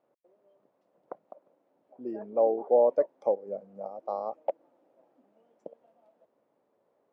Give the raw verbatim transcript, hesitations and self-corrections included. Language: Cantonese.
連路過的途人也打